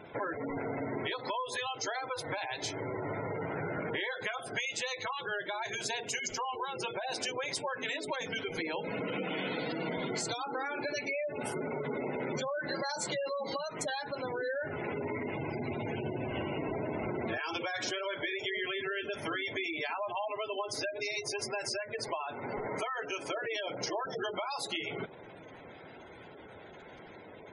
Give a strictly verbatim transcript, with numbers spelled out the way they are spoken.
He'll close in on Travis Patch. Here comes B J Conger, a guy who's had two strong runs the past two weeks working his way through the field. Scott Brown going to give Jordan Dabrowski a little love tap in the rear. Down the back straightaway, bidding you your leader in the three B. Alan Halderman, the one seventy-eight, sits in that second spot. Third to thirty of Jordan Grabowski.